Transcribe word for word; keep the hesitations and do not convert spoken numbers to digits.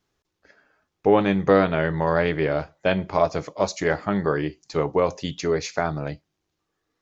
Born in Brno, Moravia, then part of Austria-Hungary, to a wealthy Jewish family.